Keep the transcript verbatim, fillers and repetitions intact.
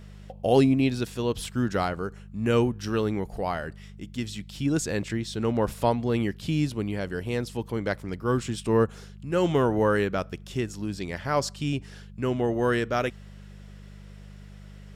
All you need is a Phillips screwdriver, no drilling required. It gives you keyless entry, so no more fumbling your keys when you have your hands full coming back from the grocery store. No more worry about the kids losing a house key. No more worry about it.